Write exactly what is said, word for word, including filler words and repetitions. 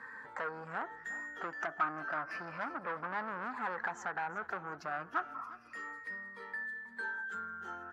तवी है तो इतना पानी काफी है, डूबना नहीं है, हल्का सा डालो तो हो जाएगा।